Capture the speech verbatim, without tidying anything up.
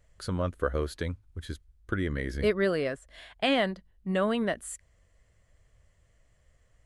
a month for hosting, which is pretty amazing. It really is. And knowing that